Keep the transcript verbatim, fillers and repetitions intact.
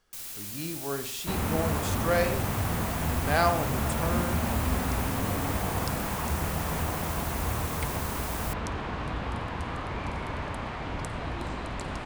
For ye were as sheep going astray, and now in the turn